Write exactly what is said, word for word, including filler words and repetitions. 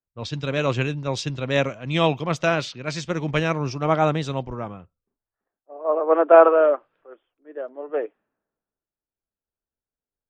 del Centre Verd, el gerent del Centre Verd. Aniol, com estàs? Gràcies per acompanyar-nos una vegada més en el programa. Hola, bona tarda. Pues mira, molt bé.